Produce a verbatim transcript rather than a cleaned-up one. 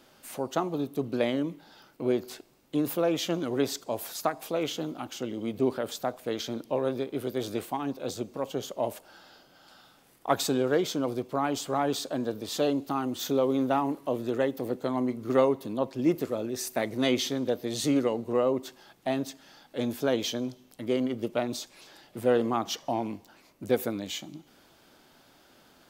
for somebody to blame with inflation, risk of stagflation. Actually, we do have stagflation already if it is defined as a process of acceleration of the price rise and at the same time slowing down of the rate of economic growth, not literally stagnation, that is zero growth, and inflation. Again, it depends very much on definition.